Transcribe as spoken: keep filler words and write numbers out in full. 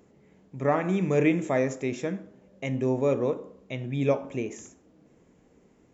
Brani Marine Fire Station Andover Road and Wheelock Place